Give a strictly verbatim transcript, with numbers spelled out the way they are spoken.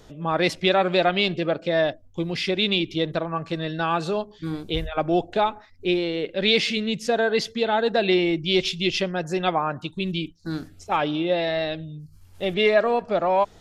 ma respirare veramente, perché quei moscerini ti entrano anche nel naso mm. e nella bocca, e riesci a iniziare a respirare dalle dieci, dieci e mezza in avanti, quindi mm. sai, è, è vero, però